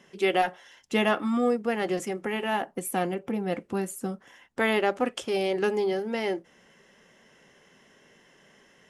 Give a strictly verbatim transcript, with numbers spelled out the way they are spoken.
Yo era, yo era muy buena, yo siempre era, estaba en el primer puesto, pero era porque los niños me